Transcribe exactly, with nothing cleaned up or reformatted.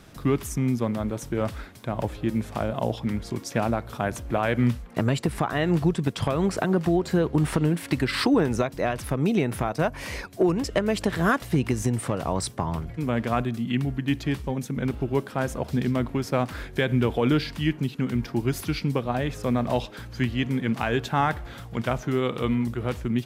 kürzen, sondern dass wir da auf jeden Fall auch ein sozialer Kreis bleiben. Er möchte vor allem gute Betreuungsangebote und vernünftige Schulen, sagt er als Familienvater. Und er möchte Radwege sinnvoll ausbauen. Weil gerade die E-Mobilität bei uns im Ennepe-Ruhr-Kreis auch eine immer größer werdende Rolle spielt, nicht nur im touristischen Bereich, sondern auch für jeden im Alltag. Und dafür ähm, gehört für mich